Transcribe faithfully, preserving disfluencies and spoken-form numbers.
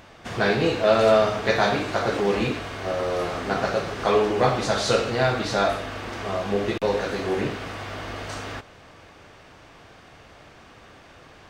Nah ini uh, kayak tadi kategori, uh, nah kata, kalau lurah bisa search-nya bisa uh, multiple kategori.